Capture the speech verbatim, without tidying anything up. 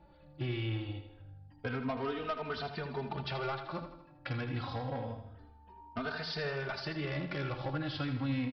Y... pero me acuerdo yo de una conversación con Concha Velasco que me dijo: no dejes la serie, ¿eh? Que los jóvenes sois muy